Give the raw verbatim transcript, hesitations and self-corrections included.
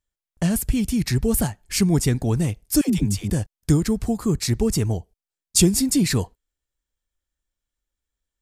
S P T 直播赛是目前国内最顶级的德州扑克直播节目，全新技术。